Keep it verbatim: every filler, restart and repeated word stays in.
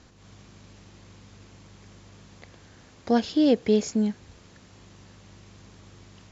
плохие песни